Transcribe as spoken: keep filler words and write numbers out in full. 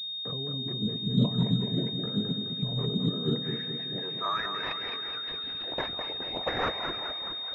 Designed